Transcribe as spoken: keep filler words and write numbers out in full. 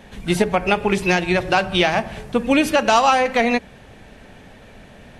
जिसे पटना पुलिस ने आज गिरफ्तार किया है। तो पुलिस का दावा है कहीं न